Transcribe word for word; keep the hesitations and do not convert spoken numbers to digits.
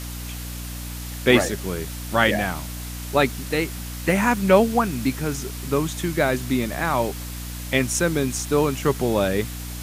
basically, right, right yeah. now. Like, they they have no one because those two guys being out and Simmons still in triple A.